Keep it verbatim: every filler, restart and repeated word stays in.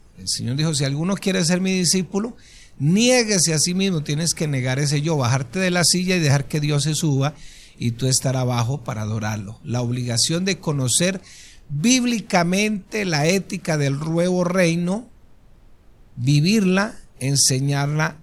El Señor dijo, si alguno quiere ser mi discípulo, niéguese a sí mismo, tienes que negar ese yo, bajarte de la silla y dejar que Dios se suba y tú estar abajo para adorarlo. La obligación de conocer bíblicamente la ética del nuevo reino, vivirla, enseñarla